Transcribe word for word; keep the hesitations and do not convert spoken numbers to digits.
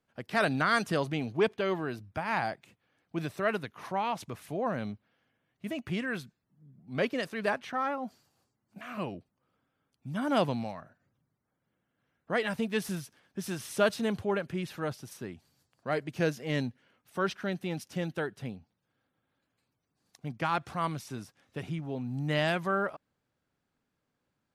a cat of nine tails being whipped over his back with the threat of the cross before him. You think Peter's making it through that trial? No, none of them are. Right? And I think this is this is such an important piece for us to see, right? Because in First Corinthians ten thirteen, I mean, God promises that he will never